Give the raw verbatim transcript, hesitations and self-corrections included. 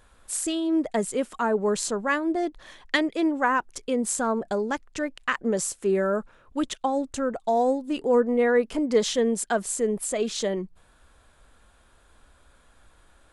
It seemed as if I were surrounded and enwrapped in some electric atmosphere which altered all the ordinary conditions of sensation.